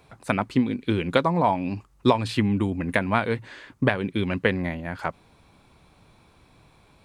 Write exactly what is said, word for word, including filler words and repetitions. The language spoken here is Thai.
สำนักพิมพ์อื่นๆก็ต้องลองลองชิมดูเหมือนกันว่าเอ้ยแบบอื่นๆมันเป็นไงนะครับ